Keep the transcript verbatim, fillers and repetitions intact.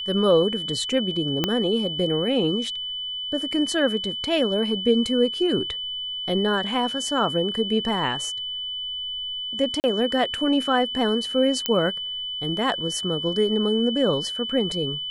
The mode of distributing the money had been arranged, but the Conservative tailor had been too acute, and not half a sovereign could be passed. The tailor got twenty-five pounds for his work, and that was smuggled in among the bills for printing.